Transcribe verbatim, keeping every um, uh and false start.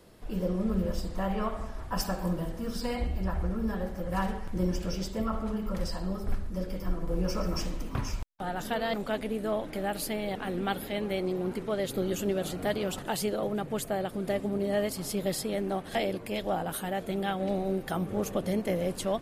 y del mundo universitario hasta convertirse en la columna vertebral de nuestro sistema público de salud del que tan orgullosos nos sentimos. Guadalajara nunca ha querido quedarse al margen de ningún tipo de estudios universitarios. Ha sido una apuesta de la Junta de Comunidades y sigue siendo el que Guadalajara tenga un campus potente. De hecho,